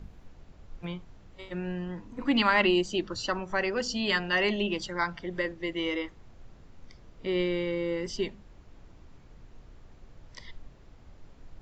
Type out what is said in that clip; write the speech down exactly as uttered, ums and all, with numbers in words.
Ehm, E quindi magari sì, possiamo fare così e andare lì che c'è anche il bel vedere. E sì.